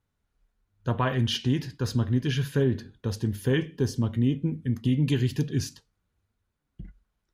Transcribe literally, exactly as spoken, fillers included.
Dabei entsteht das magnetische Feld, das dem Feld des Magneten entgegengerichtet ist.